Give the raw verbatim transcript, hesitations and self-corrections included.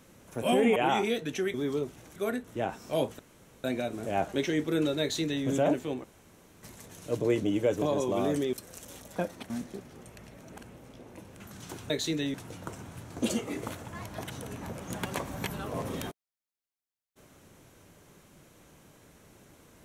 For thirty, oh, yeah. yeah. Did you re we record it? Yeah. Oh, thank God, man. Yeah. Make sure you put in the next scene that you're going to film. Oh, believe me, you guys will oh, just love. Oh, believe me. Next scene that you...